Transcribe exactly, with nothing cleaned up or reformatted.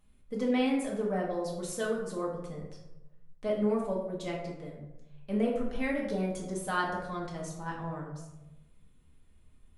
The demands of the rebels were so exorbitant that Norfolk rejected them, and they prepared again to decide the contest by arms.